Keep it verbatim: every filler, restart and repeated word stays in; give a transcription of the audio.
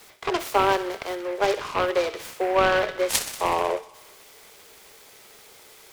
kind of fun and lighthearted for this fall.